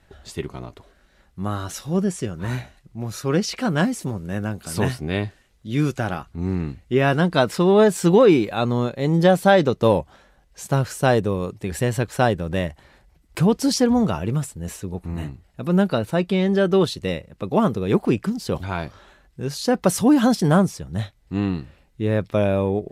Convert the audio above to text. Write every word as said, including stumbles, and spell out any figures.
してるかなと。まあそうですよね、はい、もうそれしかないですもんね。なんかね、そうですね、言うたら、うん、いやなんかそれすごいあの演者サイドとスタッフサイドっていうか制作サイドで共通してるもんがありますね、すごくね、うん、やっぱなんか最近演者同士でやっぱご飯とかよく行くんですよ、はい、そしたらやっぱそういう話なんですよね、うん、いややっぱ